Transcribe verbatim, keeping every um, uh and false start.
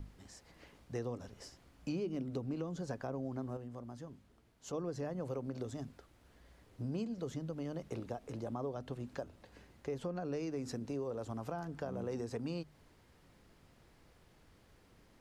de dólares. Y en el dos mil once sacaron una nueva información. Solo ese año fueron mil doscientos. mil doscientos millones el, el llamado gasto fiscal, que son la ley de incentivo de la zona franca, mm. la ley de semillas.